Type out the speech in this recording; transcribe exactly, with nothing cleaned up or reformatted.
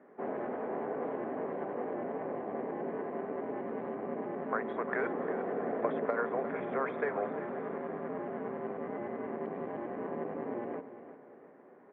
Brakes look good. Most better voltages are stable.